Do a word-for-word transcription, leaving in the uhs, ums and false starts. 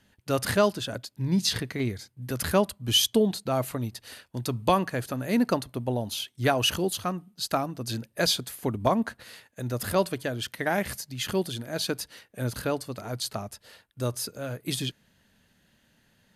Dat geld is uit niets gecreëerd. Dat geld bestond daarvoor niet. Want de bank heeft aan de ene kant op de balans jouw schuld staan. Dat is een asset voor de bank. En dat geld wat jij dus krijgt, die schuld is een asset. En het geld wat uitstaat, dat uh, is dus